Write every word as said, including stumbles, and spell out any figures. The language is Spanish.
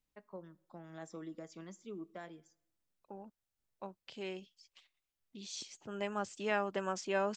con, con las obligaciones tributarias. Oh, ok. Y son demasiados, demasiados